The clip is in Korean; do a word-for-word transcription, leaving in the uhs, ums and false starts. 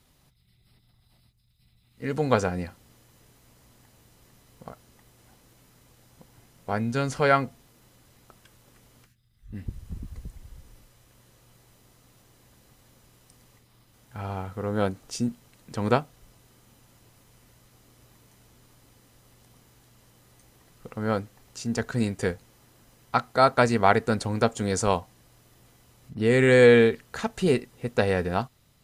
일본 과자 아니야. 와, 완전 서양. 음. 아, 그러면 진 정답? 그러면 진짜 큰 힌트. 아까까지 말했던 정답 중에서 얘를 카피했다 해야 되나?